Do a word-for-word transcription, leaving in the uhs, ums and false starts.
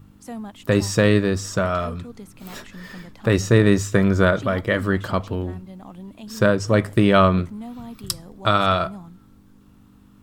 So much they say this um, they say these things that like every couple says, like the um uh